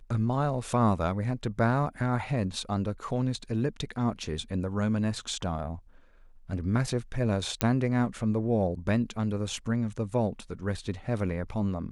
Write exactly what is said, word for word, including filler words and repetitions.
A mile farther we had to bow our heads under corniced elliptic arches in the Romanesque style, and massive pillars standing out from the wall bent under the spring of the vault that rested heavily upon them.